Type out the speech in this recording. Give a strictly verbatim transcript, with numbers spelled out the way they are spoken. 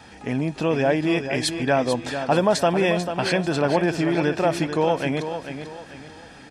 el nitro de aire expirado. Además, también agentes de la Guardia Civil de Tráfico en